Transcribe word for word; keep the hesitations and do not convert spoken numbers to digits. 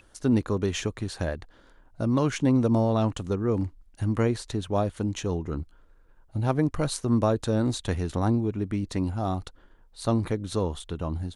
Mister Nickleby shook his head, and motioning them all out of the room, embraced his wife and children, and having pressed them by turns to his languidly beating heart, sunk exhausted on his